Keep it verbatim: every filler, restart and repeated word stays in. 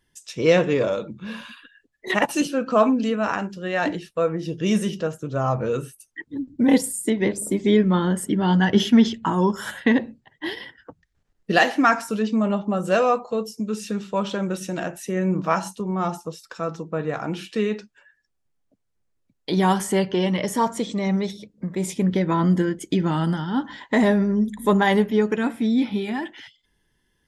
Mysterien. Herzlich willkommen, liebe Andrea. Ich freue mich riesig, dass du da bist. Merci, merci vielmals, Ivana. Ich mich auch. Vielleicht magst du dich mal noch mal selber kurz ein bisschen vorstellen, ein bisschen erzählen, was du machst, was gerade so bei dir ansteht. Ja, sehr gerne. Es hat sich nämlich ein bisschen gewandelt, Ivana, ähm, von meiner Biografie her.